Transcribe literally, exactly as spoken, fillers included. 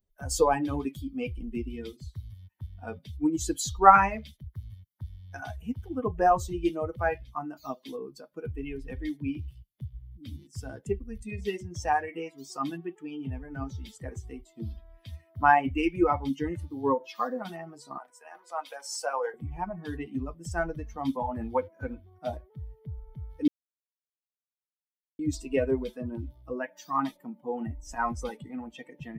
uh, so I know to keep making videos. Uh, when you subscribe, uh, hit the little bell so you get notified on the uploads. I put up videos every week. It's uh, typically Tuesdays and Saturdays with some in between. You never know, so you just got to stay tuned. My debut album, Journey Through the World, charted on Amazon. It's an Amazon bestseller. If you haven't heard it, you love the sound of the trombone and what an, uh, an used together with an, an electronic component sounds like, you're going to want to check out Journey